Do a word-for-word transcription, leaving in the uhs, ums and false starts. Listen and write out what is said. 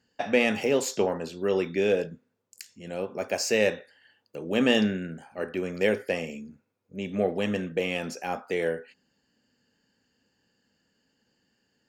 That band Halestorm is really good. You know, like I said, the women are doing their thing. We need more women bands out there.